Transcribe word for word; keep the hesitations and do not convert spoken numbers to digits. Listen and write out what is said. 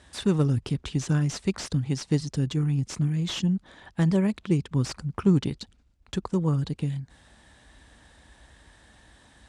Swiveller kept his eyes fixed on his visitor during its narration, and directly it was concluded, took the word again.